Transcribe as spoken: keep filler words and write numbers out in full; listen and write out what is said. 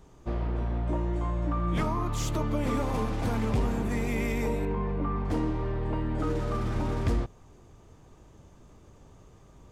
Лед, что поет о любви.